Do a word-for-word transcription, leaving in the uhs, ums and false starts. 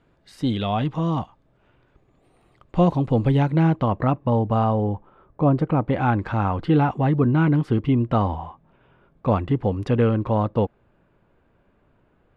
สี่ร้อยพ่อพ่อของผมพยักหน้าตอบรับเบาๆก่อนจะกลับไปอ่านข่าวที่ละไว้บนหน้าหนังสือพิมพ์ต่อก่อนที่ผมจะเดินคอตก